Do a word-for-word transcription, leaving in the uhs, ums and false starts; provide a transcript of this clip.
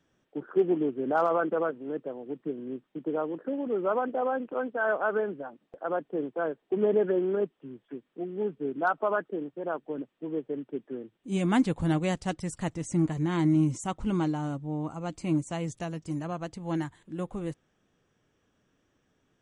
kuhlukuluze laba abantu abazinceda ngokuthengisa. Sithi kakuhlukuluze abantu abantshontshayo abenzani abathengisayo kumele bencediswe ukuze lapho abathengisela khona kube semthethweni. Ye manje khona kuyathatha isikhathi esinganani sakhuluma labo abathengisa ezitaladini laba bathi bona lokho